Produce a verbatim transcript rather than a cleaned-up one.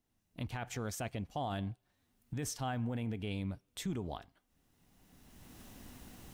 and capture a second pawn, this time winning the game two to one.